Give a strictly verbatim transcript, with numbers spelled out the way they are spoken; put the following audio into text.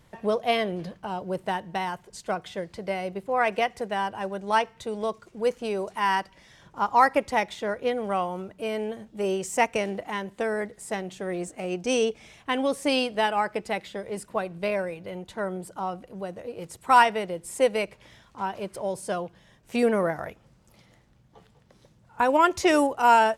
We'll end uh, with that bath structure today. Before I get to that, I would like to look with you at uh, architecture in Rome in the second and third centuries A D, and we'll see that architecture is quite varied in terms of whether it's private, it's civic, uh, it's also funerary. I want to uh,